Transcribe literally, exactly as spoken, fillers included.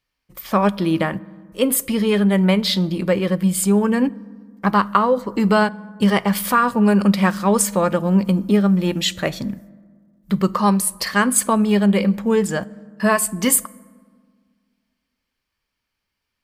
Thought Leadern, inspirierenden Menschen, die über ihre Visionen, aber auch über ihre Erfahrungen und Herausforderungen in ihrem Leben sprechen. Du bekommst transformierende Impulse, hörst Diskussionen